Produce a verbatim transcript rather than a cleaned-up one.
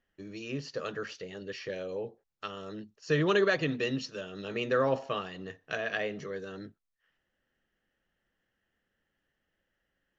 movies to understand the show. Um, so you want to go back and binge them. I mean, they're all fun. I, I enjoy them.